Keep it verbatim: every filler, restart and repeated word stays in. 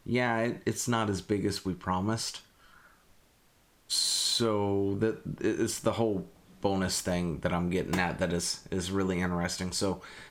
yeah, it, it's not as big as we promised. So that it's the whole bonus thing that I'm getting at that is, is really interesting. So